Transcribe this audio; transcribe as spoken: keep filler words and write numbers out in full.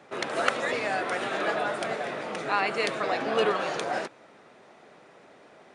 Did you see uh, Brendan and them last night? Uh, I did for like literally two hours.